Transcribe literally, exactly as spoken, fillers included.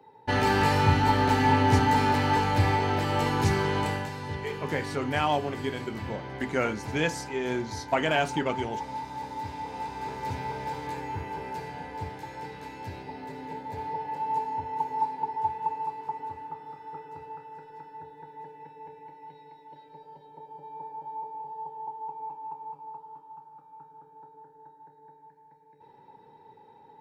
Okay, so now I want to get into the book, because this is, I got to ask you about the illustration.